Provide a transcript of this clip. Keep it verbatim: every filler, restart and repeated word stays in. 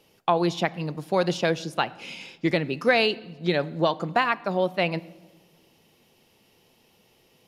always checking in before the show. She's like, you're going to be great. You know, welcome back, the whole thing. And